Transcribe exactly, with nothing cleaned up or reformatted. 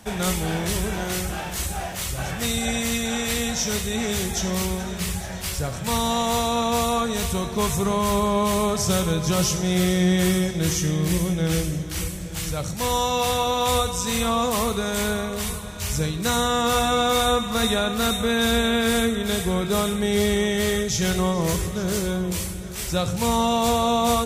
نمونه زخمی شدی چون زخمای تو کفر و سر جاش می نشونه زخمات زیاده زینب وگرنه بین گدال می شناخته زخمات